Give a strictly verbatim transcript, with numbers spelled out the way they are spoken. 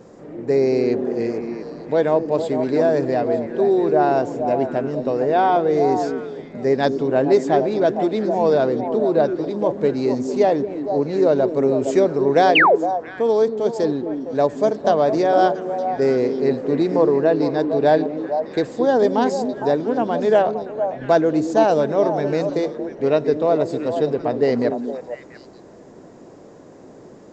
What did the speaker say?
de eh, bueno, posibilidades de aventuras, de avistamiento de aves, de naturaleza viva, turismo de aventura, turismo experiencial unido a la producción rural. Todo esto es el, la oferta variada del turismo rural y natural, que fue además de alguna manera valorizado enormemente durante toda la situación de pandemia.